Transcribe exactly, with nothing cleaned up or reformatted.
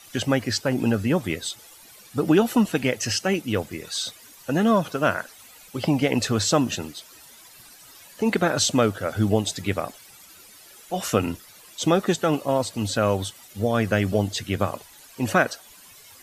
just make a statement of the obvious. But we often forget to state the obvious, and then after that, we can get into assumptions. Think about a smoker who wants to give up. Often, smokers don't ask themselves why they want to give up. In fact,